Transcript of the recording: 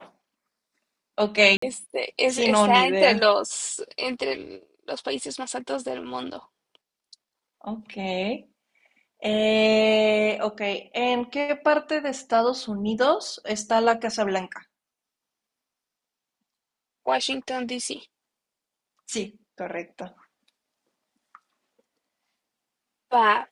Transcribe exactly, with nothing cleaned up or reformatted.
Ok, Este, es, sí, no, ni está entre idea. los, entre los países más altos del mundo. Ok. Eh, ok, ¿en qué parte de Estados Unidos está la Casa Blanca? Washington, D C. Sí, correcto. Va.